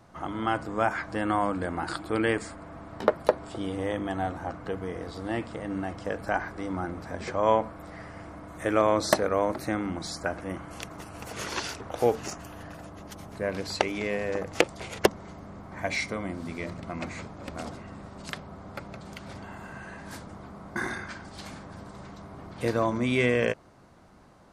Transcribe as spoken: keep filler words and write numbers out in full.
محمد وحدنا لما اختلف فیه من الحق باذنک انک تهدی من تشاء الی صراط مستقیم. خب جلسه هشتمیم دیگه تمام شد. ادامه